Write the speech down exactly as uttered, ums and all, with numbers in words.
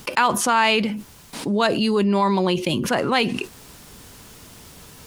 outside what you would normally think. Like, like